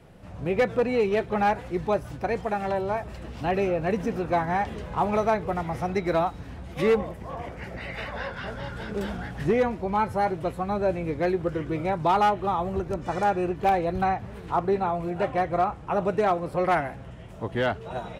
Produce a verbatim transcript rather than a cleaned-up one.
மிகப்பெரிய இயக்குனர் இப்போ திரைப்படங்களில் நடி நடிச்சிட்டு இருக்காங்க. அவங்கள தான் இப்போ நம்ம சந்திக்கிறோம். ஜிஎம் ஜிஎம் குமார் சார் இப்போ சொன்னதை நீங்கள் கேள்விப்பட்டிருப்பீங்க. பாலாவுக்கும் அவங்களுக்கும் தகராறு இருக்கா என்ன அப்படின்னு அவங்ககிட்ட கேட்குறோம். அதை பற்றி அவங்க சொல்கிறாங்க. ஓகே.